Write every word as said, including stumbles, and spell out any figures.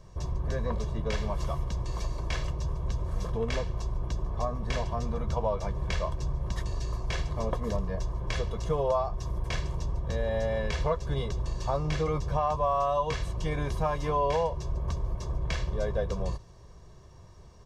プレゼントしていただきました。どんな感じのハンドルカバーが入ってるか楽しみなんで、ちょっと今日は、えー、トラックにハンドルカバーをつける作業をやりたいと思う。